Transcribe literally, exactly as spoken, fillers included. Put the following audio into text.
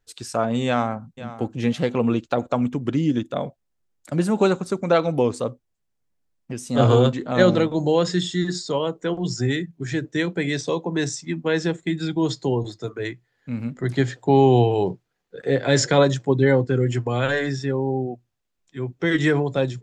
que saem, a, um pouco de gente reclama ali que tá, tá muito brilho e tal. A mesma coisa aconteceu com Dragon Ball, sabe? Assim, a, Aham. a, É, o a- Dragon Ball eu assisti só até o Z. O G T eu peguei só o comecinho, mas eu fiquei desgostoso também. Uhum. Porque ficou. é, A escala de poder alterou demais e eu, eu perdi a vontade de